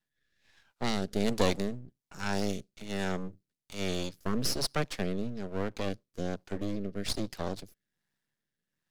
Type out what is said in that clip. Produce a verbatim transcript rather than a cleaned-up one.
Uh, Dan Degnan. I am a pharmacist by training. I work at the Purdue University College of